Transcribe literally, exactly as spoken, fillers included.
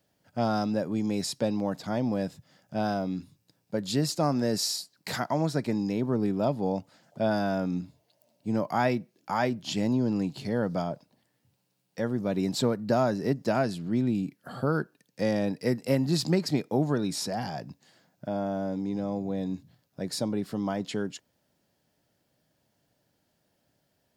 um, that we may spend more time with. Um, but just on this almost like a neighborly level, um, you know, I I genuinely care about everybody. And so it does, it does really hurt. And it and just makes me overly sad, um, you know, when like somebody from my church